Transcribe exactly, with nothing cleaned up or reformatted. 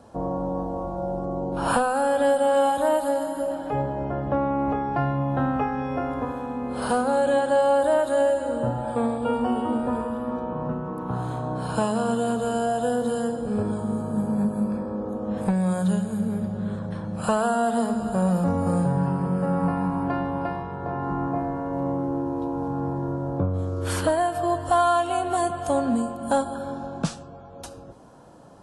Fais-vous parler maintenant.